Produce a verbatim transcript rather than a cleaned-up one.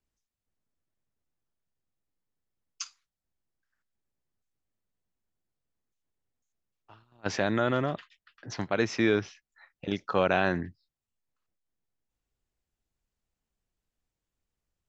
Ah, o sea, no, no, no. Son parecidos. El Corán.